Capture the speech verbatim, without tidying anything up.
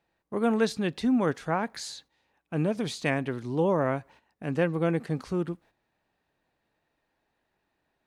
We're going to listen to two more tracks, another standard, Laura, and then we're going to conclude